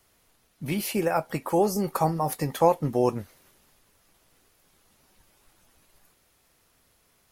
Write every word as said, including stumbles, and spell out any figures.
Wie viele Aprikosen kommen auf den Tortenboden?